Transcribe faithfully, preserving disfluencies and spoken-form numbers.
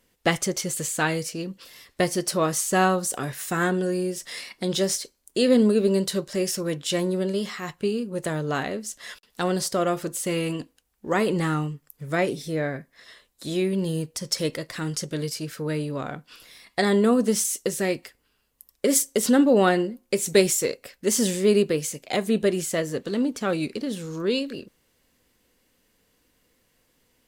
better to society, better to ourselves, our families, and just even moving into a place where we're genuinely happy with our lives, I want to start off with saying, right now, right here, you need to take accountability for where you are. And I know this is like, it's, it's number one, it's basic. This is really basic. Everybody says it, but let me tell you, it is really